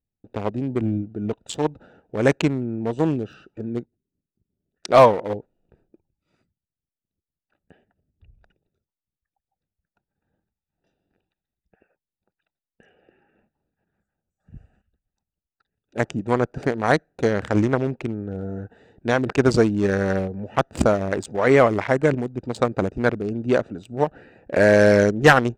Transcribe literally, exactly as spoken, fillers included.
متعهدين بال... بالاقتصاد، ولكن ما اظنش ان اه اه اكيد، وانا اتفق معاك. آه، خلينا ممكن آه، نعمل كده زي آه، محادثة اسبوعية ولا حاجة لمدة مثلا ثلاثين اربعين دقيقة في الاسبوع. آه، يعني